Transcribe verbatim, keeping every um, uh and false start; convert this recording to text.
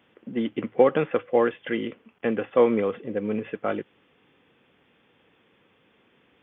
the importance of forestry and the sawmills in the municipality.